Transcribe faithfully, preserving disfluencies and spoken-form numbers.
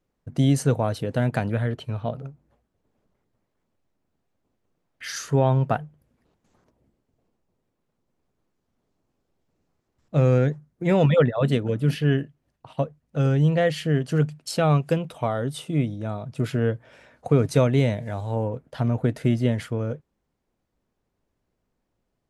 第一次滑雪，但是感觉还是挺好的。双板。呃，因为我没有了解过，就是好，呃，应该是就是像跟团儿去一样，就是会有教练，然后他们会推荐说，